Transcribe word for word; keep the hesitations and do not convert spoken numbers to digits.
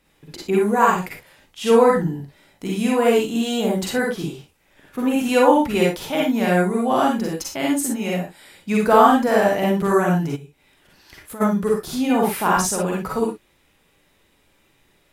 Iraq, Jordan, the U A E and Turkey, from Ethiopia, Kenya, Rwanda, Tanzania, Uganda and Burundi, from Burkina Faso and Cote